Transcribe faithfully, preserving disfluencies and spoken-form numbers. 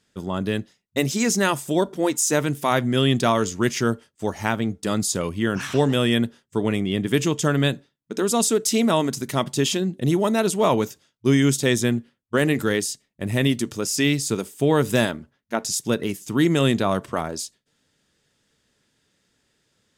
of London. And he is now four point seven five million dollars richer for having done so. He earned four million dollars for winning the individual tournament, but there was also a team element to the competition, and he won that as well with Louis Oosthuizen, Brandon Grace, and Hennie du Plessis. So the four of them got to split a three million dollars prize.